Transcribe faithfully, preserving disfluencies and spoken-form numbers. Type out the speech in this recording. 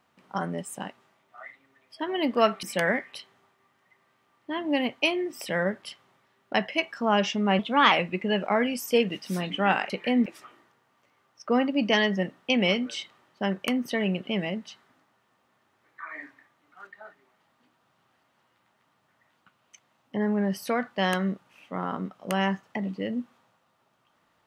on this side. So I'm going to go up to Insert, and I'm going to insert my pick collage from my drive because I've already saved it to my drive. To insert. It's going to be done as an image, so I'm inserting an image. And I'm going to sort them from last edited.